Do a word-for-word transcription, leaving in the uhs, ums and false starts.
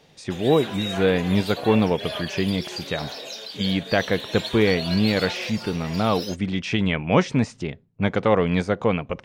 всего из-за незаконного подключения к сетям. И так как ТП не рассчитано на увеличение мощности, на которую незаконно подключено,